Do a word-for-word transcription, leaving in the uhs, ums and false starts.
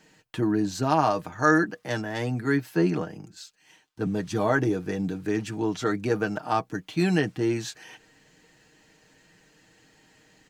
to resolve hurt and angry feelings. The majority of individuals are given opportunities